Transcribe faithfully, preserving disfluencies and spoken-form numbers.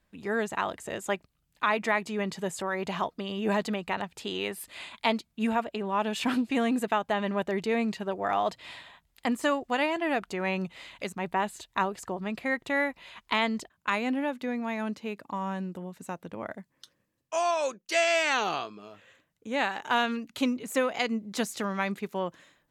yours, Alex's. Like, I dragged you into the story to help me. You had to make N F Ts, and you have a lot of strong feelings about them and what they're doing to the world. And so what I ended up doing is my best Alex Goldman character, and I ended up doing my own take on The Wolf is at the Door. Oh, damn! Yeah. Um. Can so, and just to remind people,